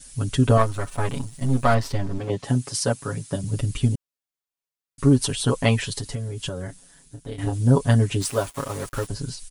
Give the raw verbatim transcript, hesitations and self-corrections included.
When two dogs are fighting, any bystander may attempt to separate them with impunity. Brutes are so anxious to tear each other that they have no energies left for other purposes.